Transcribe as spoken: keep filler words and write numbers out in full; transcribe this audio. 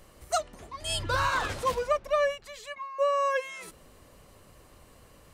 São por mim! Ah, somos atraentes demais!